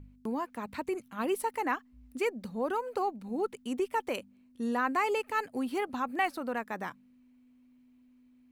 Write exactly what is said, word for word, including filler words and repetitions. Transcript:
ᱱᱚᱣᱟ ᱠᱟᱛᱷᱟ ᱛᱮᱧ ᱟᱹᱲᱤᱥ ᱟᱠᱟᱱᱟ ᱡᱮ ᱫᱷᱚᱨᱚᱢ ᱫᱚ ᱵᱷᱩᱛ ᱤᱫᱤ ᱠᱟᱛᱮ ᱞᱟᱸᱫᱟᱭ ᱞᱮᱠᱟᱱ ᱩᱭᱦᱟᱹᱨ ᱵᱷᱟᱵᱱᱟᱭ ᱥᱚᱫᱚᱨ ᱟᱠᱟᱫᱟ ᱾